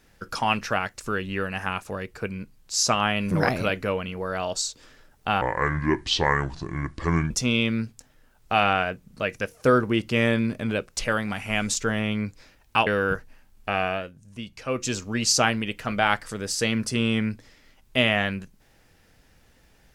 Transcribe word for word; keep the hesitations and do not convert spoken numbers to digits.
contract for a year and a half where I couldn't sign, nor right. could I go anywhere else. Uh, I ended up signing with an independent team. Uh, like the third weekend, ended up tearing my hamstring. Out there, uh, the coaches re-signed me to come back for the same team, and